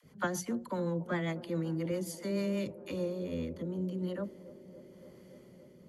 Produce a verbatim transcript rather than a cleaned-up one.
espacio como para que me ingrese, eh, también dinero